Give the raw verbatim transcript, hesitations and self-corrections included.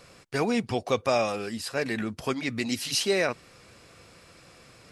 Ben oui, pourquoi pas? euh, Israël est le premier bénéficiaire